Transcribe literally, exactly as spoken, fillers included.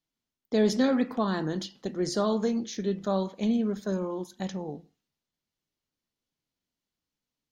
There is no requirement that resolving should involve any referrals at all.